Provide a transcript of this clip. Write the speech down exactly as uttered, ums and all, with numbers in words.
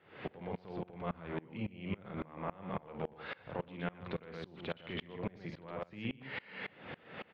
pomocou pomáhajú iným mamám alebo rodinám, ktoré sú v ťažkej životnej situácii.